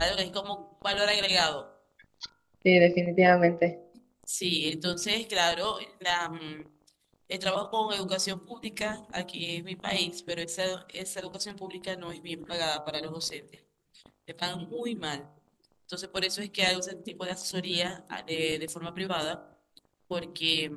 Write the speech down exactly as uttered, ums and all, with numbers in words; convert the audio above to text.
algo que es como valor agregado. Sí, definitivamente. Sí, entonces, claro, la, mm, el trabajo con educación pública aquí en mi país, pero esa, esa educación pública no es bien pagada para los docentes. Le pagan muy mal. Entonces, por eso es que hago ese tipo de asesoría ah, de, de forma privada, porque